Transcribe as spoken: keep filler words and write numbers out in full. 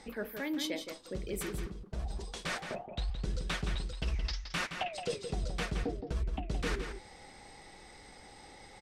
her friendship with Izzy.